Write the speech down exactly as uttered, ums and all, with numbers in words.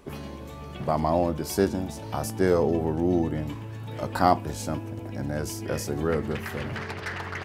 By my own decisions, I still overruled and accomplished something, and that's, that's a real good feeling.